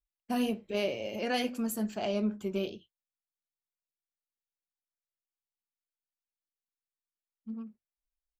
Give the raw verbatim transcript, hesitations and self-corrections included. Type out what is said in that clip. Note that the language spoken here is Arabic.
طيب، آه، ايه رأيك مثلا في ايام ابتدائي؟ مهم.